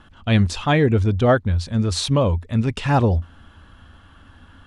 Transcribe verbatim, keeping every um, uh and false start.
I am tired of the darkness and the smoke and the cattle.